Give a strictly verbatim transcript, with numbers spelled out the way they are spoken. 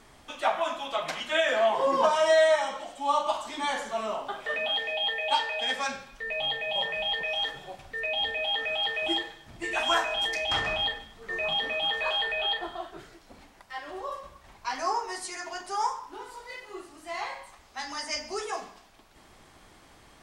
T'as pas une comptabilité, hein? Oh, allez, pour toi, par trimestre, alors. Ah, téléphone. Vite, vite, la voilà. Allô? Allô, monsieur Le Breton? Non, son épouse, vous êtes? Mademoiselle Bouillon.